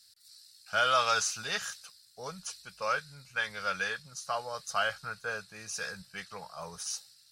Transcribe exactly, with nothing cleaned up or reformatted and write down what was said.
Helleres Licht und bedeutend längere Lebensdauer zeichnete diese Entwicklung aus.